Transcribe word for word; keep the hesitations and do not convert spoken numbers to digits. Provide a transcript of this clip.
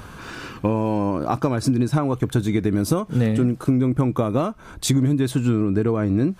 어, 아까 말씀드린 사항과 겹쳐지게 되면서 네. 좀 긍정평가가 지금 현재 수준으로 내려와 있는